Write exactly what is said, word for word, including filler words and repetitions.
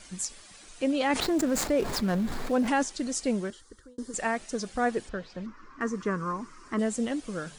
In the actions of a statesman, one has to distinguish between his acts as a private person, as a general, and as an emperor.